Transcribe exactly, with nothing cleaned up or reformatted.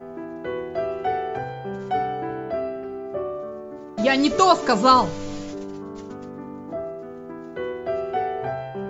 Я не то сказал!